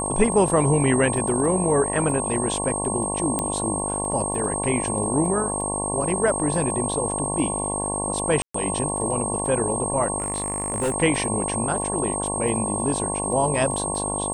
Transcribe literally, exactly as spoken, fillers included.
The people from whom he rented the room were eminently respectable Jews who thought their occasional roomer what he represented himself to be, a special agent for one of the federal departments, a vocation which naturally explained the lizard's long absences.